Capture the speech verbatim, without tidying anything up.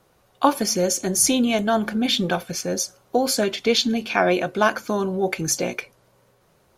Officers and senior non-commissioned officers also traditionally carry a blackthorn walking stick.